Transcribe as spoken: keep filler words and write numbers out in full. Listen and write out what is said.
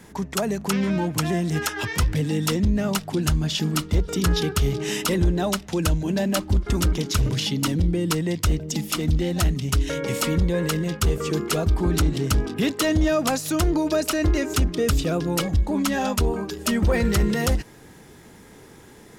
Kutwale kunyuma bulele apopelele na ukula mashuwi teti ncheke elu na upula mona na kutunke chimbushine mbelele teti fiendelandi ifindolele tefyo twakulile itenya basungu basende fipe fyabo kumyabo fiwelele